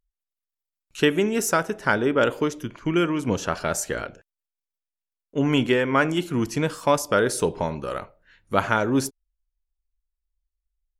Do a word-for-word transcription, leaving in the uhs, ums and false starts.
کوین یه سطح طلایی برای خودش تو طول روز مشخص کرده. اون میگه من یک روتین خاص برای صبحام دارم و هر روز